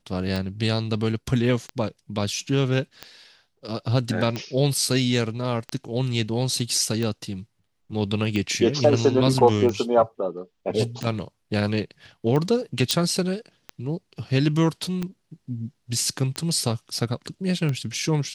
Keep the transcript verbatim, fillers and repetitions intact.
var. Yani bir anda böyle playoff ba- başlıyor ve "A- hadi ben Evet. on sayı yerine artık on yedi on sekiz sayı atayım" moduna geçiyor. Geçen senenin İnanılmaz bir oyuncu. kopyasını yaptı adam. Evet. Cidden o. Yani orada geçen sene no, Halliburton bir sıkıntı mı sak- sakatlık mı yaşamıştı? Bir şey olmuştu.